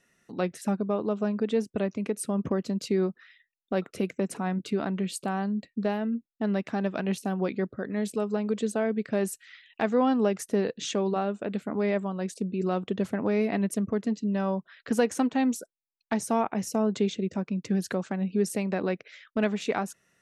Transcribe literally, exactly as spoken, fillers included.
like to talk about love languages, but I think it's so important to like take the time to understand them and like kind of understand what your partner's love languages are, because everyone likes to show love a different way. Everyone likes to be loved a different way. And it's important to know, because like sometimes I saw I saw Jay Shetty talking to his girlfriend, and he was saying that like whenever she asks